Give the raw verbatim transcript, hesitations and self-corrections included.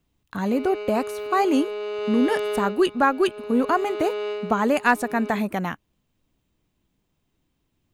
ᱟᱞᱮ ᱫᱚ tax filing ᱱᱩᱱᱟᱹᱜ ᱥᱟᱹᱜᱩᱡ ᱵᱟᱹᱜᱩᱡ ᱦᱩᱭᱩᱜᱼᱟ ᱢᱮᱱᱛᱮ ᱵᱟᱞᱮ ᱟᱸᱥ ᱟᱠᱟᱱ ᱛᱟᱦᱮᱸ ᱠᱟᱱᱟ !